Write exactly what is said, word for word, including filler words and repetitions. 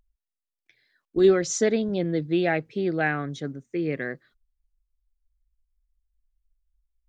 We were sitting in the V I P lounge of the theatre.